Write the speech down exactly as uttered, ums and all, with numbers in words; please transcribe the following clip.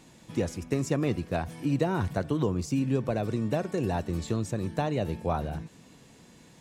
de asistencia médica irá hasta tu domicilio para brindarte la atención sanitaria adecuada.